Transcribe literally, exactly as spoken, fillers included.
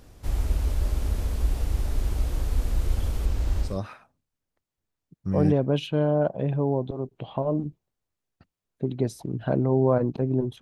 صح. قول لي ماشي. يا باشا، ايه هو دور الطحال في الجسم؟ هل هو انتاج الانسولين